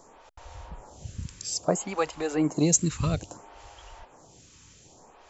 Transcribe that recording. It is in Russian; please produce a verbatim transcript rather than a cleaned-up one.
Спасибо тебе за интересный факт.